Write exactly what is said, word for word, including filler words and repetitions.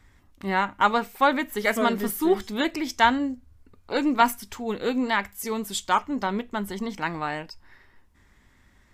Ja, aber voll witzig. Also voll man witzig. Versucht wirklich dann irgendwas zu tun, irgendeine Aktion zu starten, damit man sich nicht langweilt.